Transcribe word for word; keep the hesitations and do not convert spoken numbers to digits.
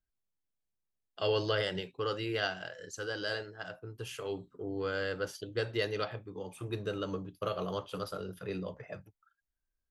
اه والله يعني الكرة دي سادة اللي قال انها أفلام الشعوب، وبس بجد يعني الواحد بيبقى مبسوط جدا لما بيتفرج على ماتش مثلا الفريق اللي هو بيحبه.